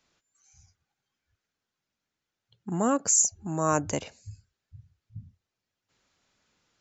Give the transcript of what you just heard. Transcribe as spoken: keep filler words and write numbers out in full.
макс мадарь